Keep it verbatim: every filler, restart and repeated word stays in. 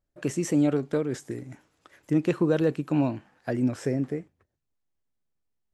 que sí, señor doctor, este, tiene que jugarle aquí como al inocente.